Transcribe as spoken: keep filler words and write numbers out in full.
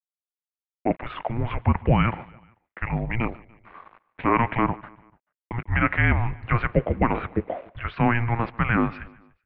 Oh, pues es como un superpoder que lo domina. Claro, claro. Mi- Mira que mm, yo hace poco, bueno, hace poco, yo estaba viendo unas peleas